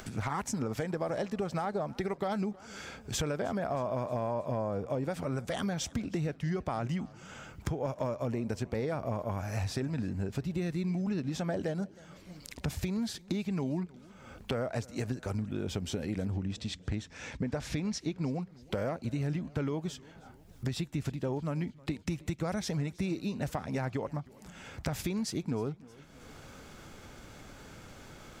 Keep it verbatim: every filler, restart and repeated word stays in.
Harzen, eller hvad fanden det var, alt det, du har snakket om, det kan du gøre nu. Så lad være med at, og, og, og, og i hvert fald lad være med at spilde det her dyrebare liv på at og, og læne dig tilbage og, og have selvmedlidenhed. Fordi det her, det er en mulighed, ligesom alt andet. Der findes ikke nogen døre, altså jeg ved godt, nu lyder det som sådan et eller andet holistisk pis, men der findes ikke nogen døre i det her liv, der lukkes, hvis ikke det er fordi, der åbner en ny. Det, det, det gør der simpelthen ikke. Det er en erfaring, jeg har gjort mig. Der findes ikke noget,